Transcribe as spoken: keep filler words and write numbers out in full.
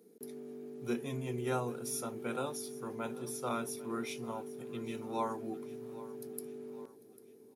The Indian yell is San Beda's romanticized version of the Indian war whoop.